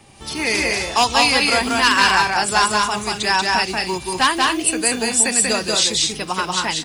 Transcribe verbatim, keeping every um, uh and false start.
که آقای ابراهیم عرب از زهرا خانم جعفری گفتن این صدای محسن داداشی بود که با هم شنیدیم.